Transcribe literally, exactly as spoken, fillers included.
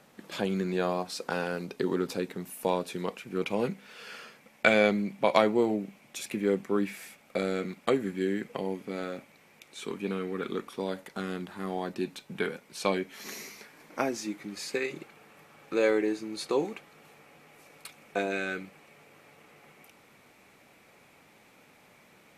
pain in the arse and it would have taken far too much of your time. Um, but I will just give you a brief um, overview of uh, sort of, you know, what it looks like and how I did do it. So, as you can see, there it is installed. Um,